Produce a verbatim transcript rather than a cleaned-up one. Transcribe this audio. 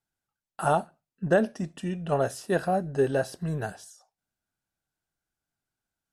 à d'altitude dans la Sierra de las Minas.